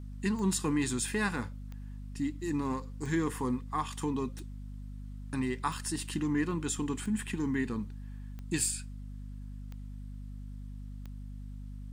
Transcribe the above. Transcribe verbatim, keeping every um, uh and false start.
In unserer Mesosphäre, die in einer Höhe von achthundert, nee, achtzig Kilometern bis hundertfünf Kilometern ist,